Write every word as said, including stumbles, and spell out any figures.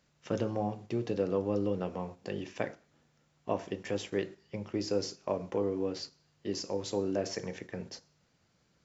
Furthermore, due to the lower loan amount, the effect of interest rate increases on borrowers is also less significant.